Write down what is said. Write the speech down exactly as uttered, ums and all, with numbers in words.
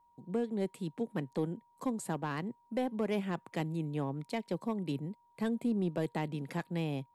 เบิกเนื้อที่ปลูกมันต้นของชาวบ้านแบบบ่ได้รับการยินยอมจากเจ้าของดินทั้งที่มีใบตาดินคักแน่